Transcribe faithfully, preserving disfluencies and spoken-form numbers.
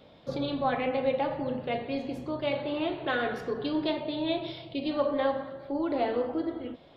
Question important है बेटा, food factories किसको कहते हैं? प्लांट्स को। क्यों कहते हैं? क्योंकि वो अपना फूड है वो खुद